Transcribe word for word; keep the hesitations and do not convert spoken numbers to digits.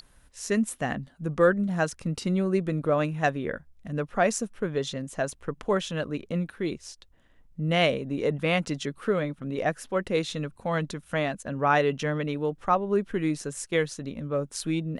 Since then, the burden has continually been growing heavier, and the price of provisions has proportionately increased. Nay, the advantage accruing from the exportation of corn to France and rye to Germany will probably produce a scarcity in both Sweden